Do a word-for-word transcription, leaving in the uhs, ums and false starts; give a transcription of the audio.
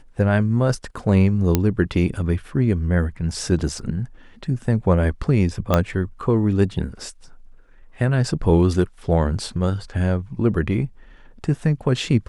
that I must claim the liberty of a free American citizen to think what I please about your co-religionists, and I suppose that Florence must have liberty to think what she